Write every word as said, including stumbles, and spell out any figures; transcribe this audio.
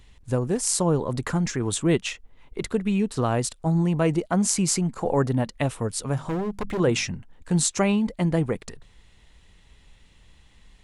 Though this soil of the country was rich, it could be utilized only by the unceasing coordinate efforts of a whole population, constrained and directed.